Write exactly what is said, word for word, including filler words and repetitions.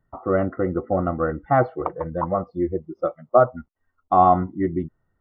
after entering the phone number and password. And then once you hit the submit button, um, you'd be